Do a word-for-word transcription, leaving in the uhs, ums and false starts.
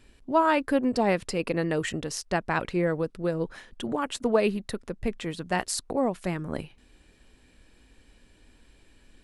Why couldn't I have taken a notion to step out here with Will to watch the way he took the pictures of that squirrel family?